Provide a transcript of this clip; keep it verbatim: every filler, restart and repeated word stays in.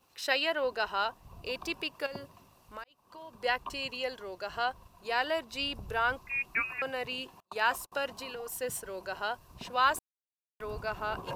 क्षयरोगः, atypical mycobacterial रोगः, allergy, ब्रांकोनरी, यास्पर्जिलोसिस रोगः, श्वासरोगः